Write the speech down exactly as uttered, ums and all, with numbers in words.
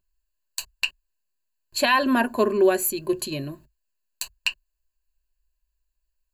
Chal mar kor lwasi gotieno